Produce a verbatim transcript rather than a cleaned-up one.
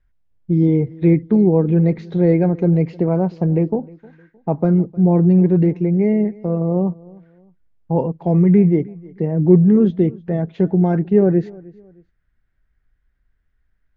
ये red to, और जो नेक्स्ट रहेगा मतलब नेक्स्ट डे वाला संडे को अपन मॉर्निंग में तो देख लेंगे, कॉमेडी देखते हैं, गुड न्यूज देखते हैं अक्षय कुमार की, और इस